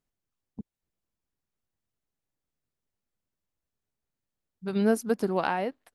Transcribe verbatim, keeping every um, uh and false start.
بمناسبة الوقعات،